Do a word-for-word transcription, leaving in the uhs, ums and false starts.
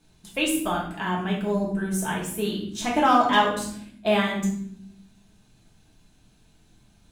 Facebook, uh, Michael Bruce I C. Check it all out, and